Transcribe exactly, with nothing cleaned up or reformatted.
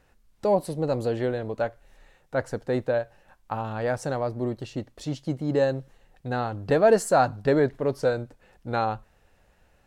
toho, co jsme tam zažili, nebo tak, tak se ptejte a já se na vás budu těšit příští týden na devadesát devět procent na